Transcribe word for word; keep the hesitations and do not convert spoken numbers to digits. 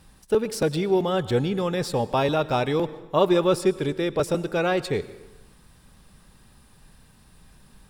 વાસ્તવિક સજીવોમાં જનીનોને સોંપાયેલા કાર્યો અવ્યવસ્થિત રીતે પસંદ કરાય છે.